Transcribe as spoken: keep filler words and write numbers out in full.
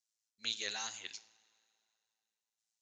Miguel Ángel.